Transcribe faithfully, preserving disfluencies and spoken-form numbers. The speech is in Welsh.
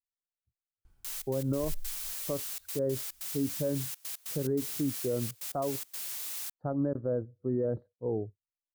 Gwenwch tosgais peipen, cerrig llwydion, llawt, tangnefedd, fwyell, o.